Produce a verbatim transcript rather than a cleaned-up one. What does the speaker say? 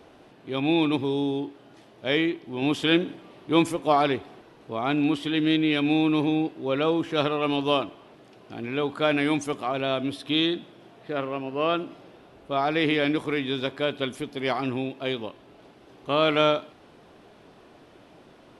يمونه أي ومسلم ينفق عليه، وعن مسلم يمونه ولو شهر رمضان، يعني لو كان ينفق على مسكين شهر رمضان فعليه أن يخرج زكاة الفطر عنه أيضا. قال